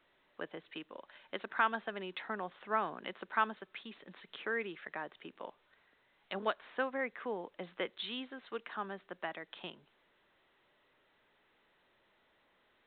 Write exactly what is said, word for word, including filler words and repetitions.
with his people. It's a promise of an eternal throne. It's a promise of peace and security for God's people. And what's so very cool is that Jesus would come as the better king.